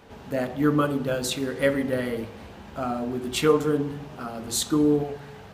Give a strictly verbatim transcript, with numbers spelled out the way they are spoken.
that your money does here every day uh, with the children, uh, the school,